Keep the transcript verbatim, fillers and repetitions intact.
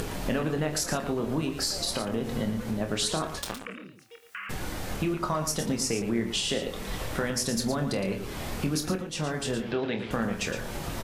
and over the next couple of weeks started and never stopped. He would constantly say weird shit. For instance, one day, he was put in charge of building furniture.